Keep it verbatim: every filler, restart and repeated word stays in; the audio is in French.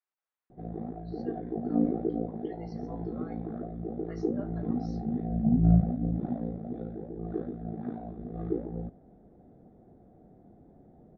Seul un programme qui compléter ses entrailles resta à l'ancienne.